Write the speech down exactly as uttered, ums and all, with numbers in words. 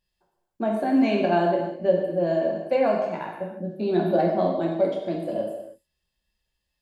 My son named uh, the, the the feral cat, the, the female who I call my porch princess.